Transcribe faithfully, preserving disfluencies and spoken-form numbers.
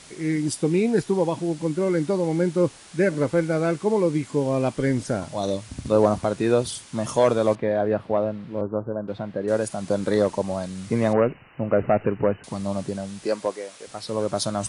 Istomin estuvo bajo control en todo momento de Rafael Nadal, como lo dijo a la prensa. Jugado dos buenos partidos, mejor de lo que había jugado en los dos eventos anteriores, tanto en Río como en Indian Wells. Nunca es fácil, pues, cuando uno tiene un tiempo que, que pasó lo que pasó en Australia.